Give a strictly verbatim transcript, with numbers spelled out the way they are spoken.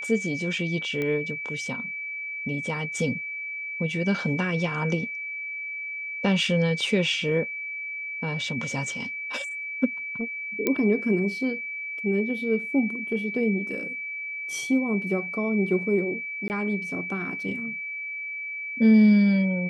自己就是一直就不想离家近，我觉得很大压力。但是呢，确实呃省不下钱。我感觉可能是，可能就是父母就是对你的期望比较高，你就会有压力比较大这样。嗯，